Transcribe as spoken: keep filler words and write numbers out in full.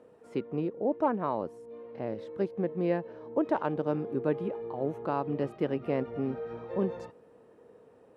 Sydney Opernhaus. Er spricht mit mir unter anderem über die Aufgaben des Dirigenten und